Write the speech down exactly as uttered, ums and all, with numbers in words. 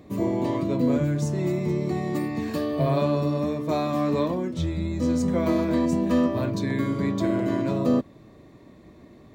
for the mercy of our Lord Jesus Christ unto eternal